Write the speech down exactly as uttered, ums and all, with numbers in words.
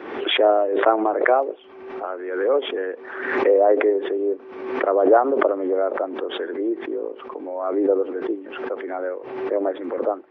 ya están marcados a día de hoy. Eh, eh, hai que seguir traballando para mellorar tanto os servicios como a vida dos veciños, que ao final é o, é o máis importante.